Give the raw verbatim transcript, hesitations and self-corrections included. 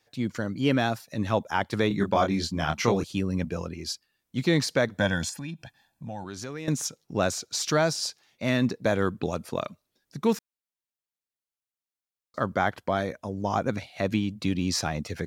you from E M F and help activate your body's natural healing abilities. You can expect better sleep, more resilience, less stress, and better blood flow. The cool thing are backed by a lot of heavy-duty scientific